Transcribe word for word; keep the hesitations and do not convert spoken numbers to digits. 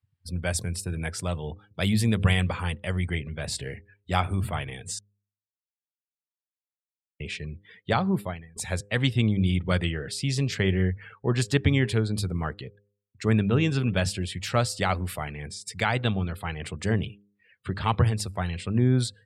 investments to the next level by using the brand behind every great investor, Yahoo Finance. Yahoo Finance has everything you need, whether you're a seasoned trader or just dipping your toes into the market. Join the millions of investors who trust Yahoo Finance to guide them on their financial journey. For comprehensive financial news,